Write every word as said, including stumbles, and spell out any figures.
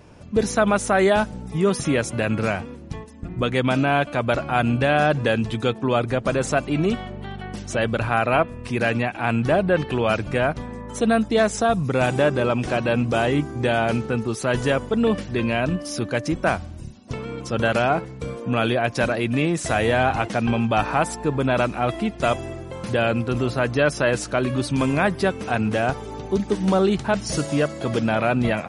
Bersama saya, Yosias Dandra. Bagaimana kabar Anda dan juga keluarga pada saat ini? Saya berharap kiranya Anda dan keluarga senantiasa berada dalam keadaan baik dan tentu saja penuh dengan sukacita. Saudara, melalui acara ini saya akan membahas kebenaran Alkitab dan tentu saja saya sekaligus mengajak Anda untuk melihat setiap kebenaran yang